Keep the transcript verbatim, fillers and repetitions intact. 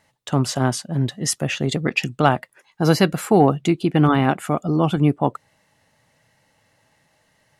Tom Sass, and especially to Richard Black. As I said before, do keep an eye out for a lot of new podcasts.